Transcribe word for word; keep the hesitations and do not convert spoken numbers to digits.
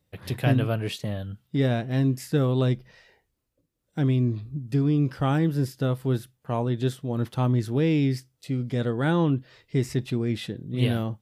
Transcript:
to kind and, of understand. Yeah, and so like, I mean, doing crimes and stuff was probably just one of Tommy's ways to get around his situation, you yeah. know.